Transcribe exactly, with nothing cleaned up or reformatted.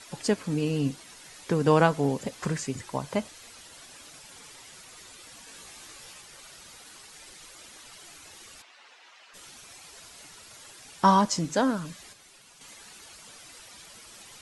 억제품이 또 너라고 부를 수 있을 것 같아? 아, 진짜?